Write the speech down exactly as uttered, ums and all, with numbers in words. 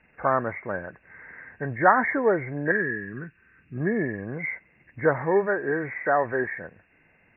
promised land. And Joshua's name means Jehovah is salvation.